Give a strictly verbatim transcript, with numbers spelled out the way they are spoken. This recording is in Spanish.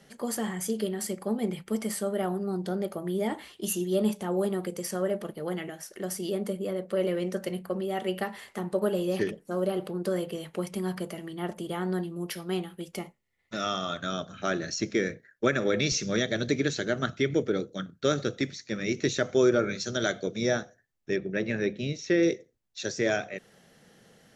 Cosas así que no se comen, después te sobra un montón de comida y si bien está bueno que te sobre, porque bueno, los, los siguientes días después del evento tenés comida rica, tampoco la idea es que Sí. sobre al punto de que después tengas que terminar tirando, ni mucho menos, ¿viste? No, no, más vale. Así que, bueno, buenísimo, Bianca. No te quiero sacar más tiempo, pero con todos estos tips que me diste, ya puedo ir organizando la comida de cumpleaños de quince, ya sea